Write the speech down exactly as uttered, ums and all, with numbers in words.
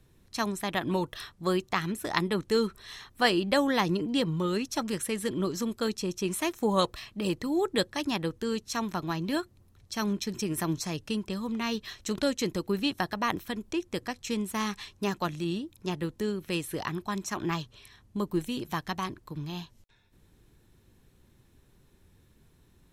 trong giai đoạn một với tám dự án đầu tư. Vậy đâu là những điểm mới trong việc xây dựng nội dung cơ chế chính sách phù hợp để thu hút được các nhà đầu tư trong và ngoài nước? Trong chương trình Dòng chảy kinh tế hôm nay, chúng tôi chuyển tới quý vị và các bạn phân tích từ các chuyên gia, nhà quản lý, nhà đầu tư về dự án quan trọng này. Mời quý vị và các bạn cùng nghe.